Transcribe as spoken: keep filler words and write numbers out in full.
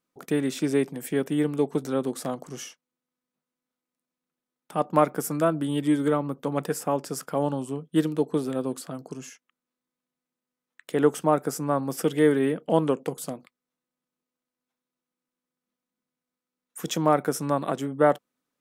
Kokteyl eşiği zeytini fiyatı yirmi dokuz lira doksan kuruş. Tat markasından bin yedi yüz gramlık domates salçası kavanozu yirmi dokuz lira doksan kuruş. Kellogg's markasından mısır gevreği on dört doksan. Fıçı markasından acı biber